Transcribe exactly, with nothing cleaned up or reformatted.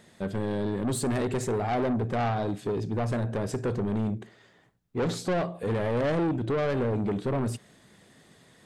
في نص نهائي كاس العالم بتاع الف... بتاع سنه ستة وثمانين. يا اسطى العيال بتوع انجلترا